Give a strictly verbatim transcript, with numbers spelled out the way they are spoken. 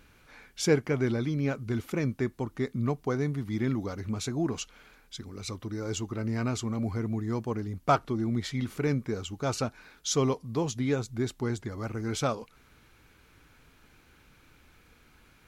cerca de la línea del frente porque no pueden vivir en lugares más seguros. Según las autoridades ucranianas, una mujer murió por el impacto de un misil frente a su casa solo dos días después de haber regresado.